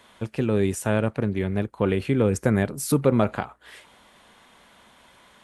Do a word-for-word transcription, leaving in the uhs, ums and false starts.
el que lo debiste haber aprendido en el colegio y lo debes tener súper marcado.